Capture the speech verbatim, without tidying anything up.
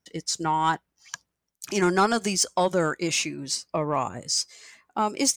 It's not, you know, none of these other issues arise. Um, is